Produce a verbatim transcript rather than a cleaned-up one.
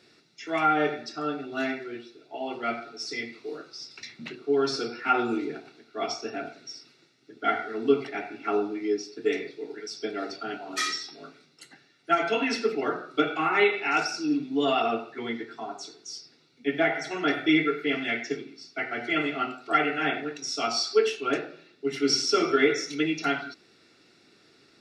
tribe and tongue and language that all erupt in the same chorus, the chorus of Hallelujah across the heavens. In fact, we're going to look at the Hallelujahs today, is what we're going to spend our time on this morning. Now, I've told you this before, but I absolutely love going to concerts. In fact, it's one of my favorite family activities. In fact, my family on Friday night went and saw Switchfoot, which was so great. Many times